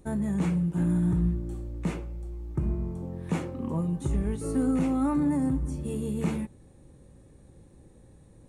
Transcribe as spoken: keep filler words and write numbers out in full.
하는 밤 멈출 수 없는 티